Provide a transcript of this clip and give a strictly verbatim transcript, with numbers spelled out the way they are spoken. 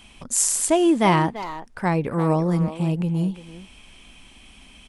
Say that, cried Earl in agony.